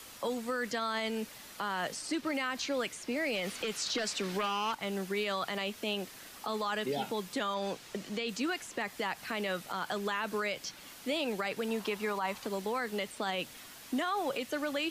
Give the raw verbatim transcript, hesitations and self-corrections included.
overdone, uh, supernatural experience. It's just raw and real. And I think a lot of yeah. people don't, they do expect that kind of uh, elaborate thing, right, when you give your life to the Lord. And it's like, no, it's a relationship